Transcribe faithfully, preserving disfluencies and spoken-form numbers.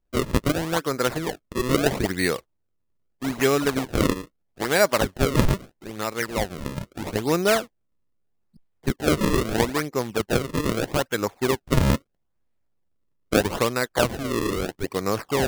pusieron una contraseña que no le sirvió. Y yo le dije, primera, para el juego, y no arreglado. Y segunda, yo creo que el nivel de incompetencia, te lo juro, persona casi que conozco,